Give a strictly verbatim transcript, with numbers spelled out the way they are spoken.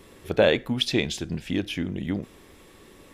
For der er ikke gudstjeneste den fireogtyvende juni.